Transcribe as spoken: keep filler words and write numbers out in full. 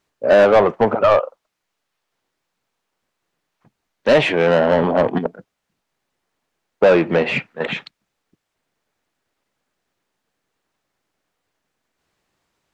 آه غلط، ممكن اه. ماشي. آه، م- م- طيب ماشي ماشي.